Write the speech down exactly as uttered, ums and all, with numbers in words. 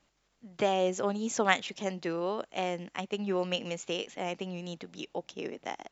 there is only so much you can do, and I think you will make mistakes, and I think you need to be okay with that.